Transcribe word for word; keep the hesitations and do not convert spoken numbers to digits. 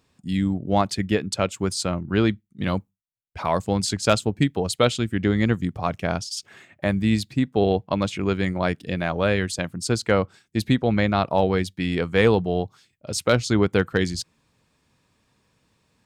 you want to get in touch with some really, you know, powerful and successful people, especially if you're doing interview podcasts. And these people, unless you're living like in L A or San Francisco, these people may not always be available, especially with their crazy